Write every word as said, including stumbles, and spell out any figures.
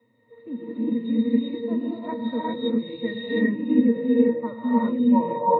Please reduce the structural resolution and view how easy it was.